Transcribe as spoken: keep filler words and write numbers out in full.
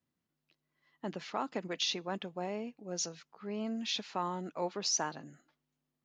And the frock in which she went away was of green chiffon over satin.